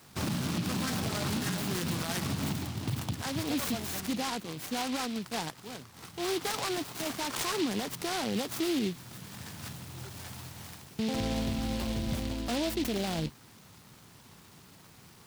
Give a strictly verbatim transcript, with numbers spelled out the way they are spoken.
I think we should skedaddle, so I'll run with that. Well, well, we don't want to take our camera. Let's go. Let's leave. I wasn't allowed.